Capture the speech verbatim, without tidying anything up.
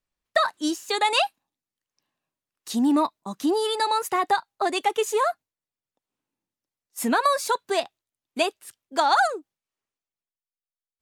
一緒だね。君もお気に入りのモンスターとお出かけしよう。スマモンショップへレッツゴー。